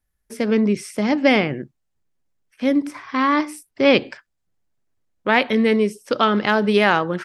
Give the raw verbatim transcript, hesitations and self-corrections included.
seventy-seven. Fantastic. Right? And then it's um L D L,